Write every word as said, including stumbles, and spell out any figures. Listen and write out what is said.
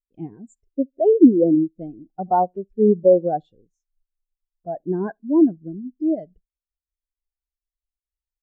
asked if they knew anything about the three bulrushes, but not one of them did.